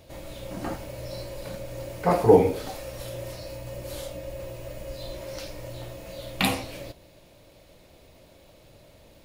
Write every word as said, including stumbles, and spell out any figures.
Tá pronto.